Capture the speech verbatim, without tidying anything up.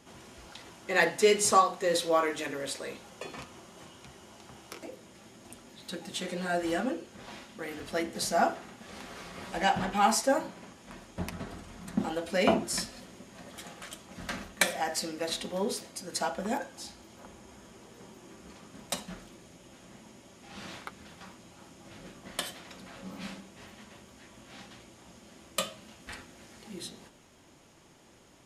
And I did salt this water generously. Just took the chicken out of the oven. Ready to plate this up. I got my pasta on the plates. Gonna add some vegetables to the top of that.